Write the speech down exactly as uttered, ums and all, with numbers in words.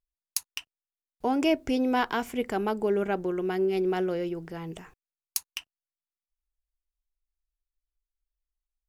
Onge piny ma Afrika ma golo rabolo mang'eny maloyo Uganda.